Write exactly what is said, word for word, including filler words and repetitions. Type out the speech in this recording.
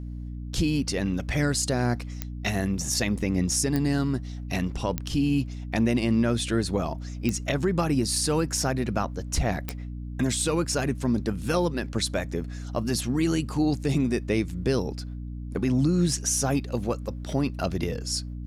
Keat and the pair stack, and same thing in Synonym and PubKey, and then in Nostr as well, is everybody is so excited about the tech, and they're so excited from a development perspective of this really cool thing that they've built, that we lose sight of what the point of it is.